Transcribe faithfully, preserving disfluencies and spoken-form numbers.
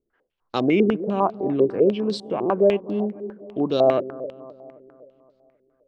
Amerika, in Los Angeles zu arbeiten oder